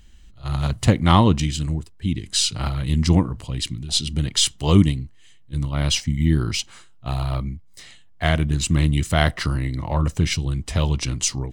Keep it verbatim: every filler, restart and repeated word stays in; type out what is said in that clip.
uh, technologies in orthopedics, uh, in joint replacement. This has been exploding in the last few years. Um, additives manufacturing, artificial intelligence,